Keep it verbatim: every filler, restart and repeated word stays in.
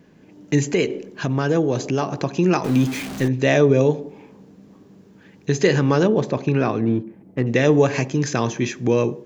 Instead, her mother was loud, talking loudly, and there will. Instead, her mother was talking loudly, and there were hacking sounds which were